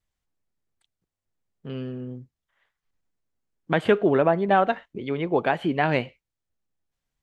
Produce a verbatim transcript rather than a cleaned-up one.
Ừm, bài xưa cũ là bài như nào ta, ví dụ như của ca sĩ nào hề?